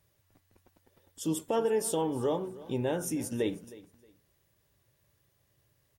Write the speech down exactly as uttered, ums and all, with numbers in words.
Sus padres son Ron y Nancy Slate.